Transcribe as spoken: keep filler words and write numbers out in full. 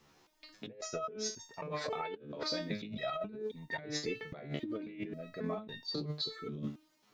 Letzteres ist aber vor allem auf seine geniale, ihm geistig weit überlegene Gemahlin zurückzuführen.